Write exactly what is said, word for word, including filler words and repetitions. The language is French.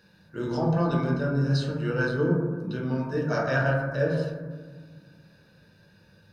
Le grand plan de modernisation du réseau demandé à R F F